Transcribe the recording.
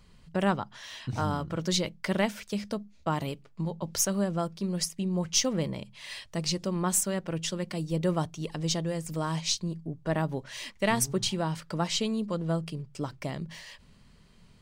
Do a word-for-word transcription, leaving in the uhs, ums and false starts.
prava, mm-hmm. uh, protože krev těchto paryb obsahuje velké množství močoviny, takže to maso je pro člověka jedovatý a vyžaduje zvláštní úpravu, která mm. spočívá v kvašení pod velkým tlakem.